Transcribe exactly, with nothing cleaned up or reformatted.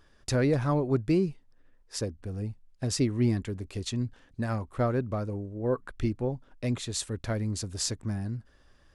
"Tell you how it would be," said Billy, as he re-entered the kitchen, now crowded by the work people, anxious for tidings of the sick man.